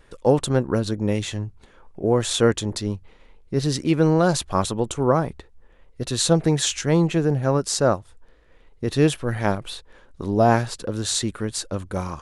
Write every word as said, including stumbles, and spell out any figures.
the ultimate resignation or certainty, it is even less possible to write. It is something stranger than hell itself. It is perhaps the last of the secrets of God.